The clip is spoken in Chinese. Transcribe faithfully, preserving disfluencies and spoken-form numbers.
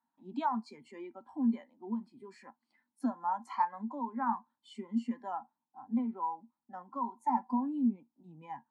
一定要解决一个痛点的一个问题，就是怎么才能够让玄学的呃内容能够在公益里里面